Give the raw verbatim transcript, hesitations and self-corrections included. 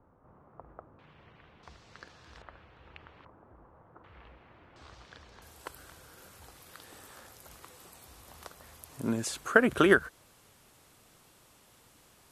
And it's pretty clear.